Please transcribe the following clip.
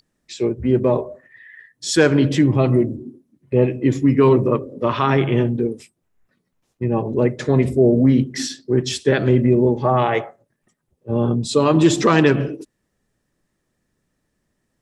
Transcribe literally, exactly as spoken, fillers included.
So it'd be about seventy-two hundred that if we go to the, the high end of, you know, like twenty-four weeks, which that may be a little high. Um, so I'm just trying to